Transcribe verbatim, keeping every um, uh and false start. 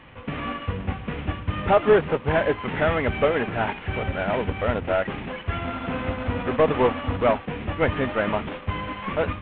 Pepper is, prepar- is preparing a burn attack. What the hell is a burn attack? Your brother will, well, you won't change very much. Uh,